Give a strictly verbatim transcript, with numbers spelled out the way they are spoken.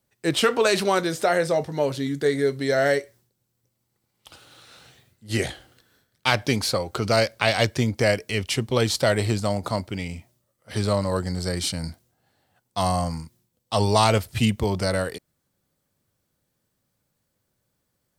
If Triple H wanted to start his own promotion, you think it'll be all right? Yeah, I think so. Because I, I, I think that if Triple H started his own company, his own organization, um, a lot of people that are